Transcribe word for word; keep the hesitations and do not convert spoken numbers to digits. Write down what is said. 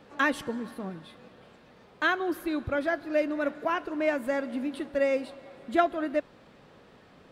às comissões. Anuncio o projeto de lei número quatrocentos e sessenta, de vinte e três, de autoria